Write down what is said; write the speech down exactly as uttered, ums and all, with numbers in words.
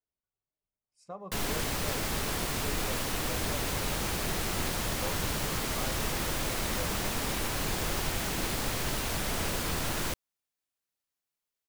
Some of the